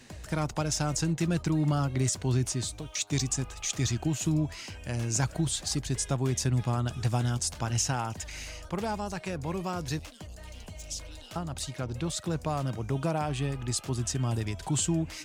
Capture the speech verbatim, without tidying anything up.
krát padesát centimetrů, má k dispozici sto čtyřicet čtyři kusů, za kus si představuje cenu pán dvanáct padesát. Prodává také borová dřev a například do sklepa nebo do garáže, k dispozici má devět kusů.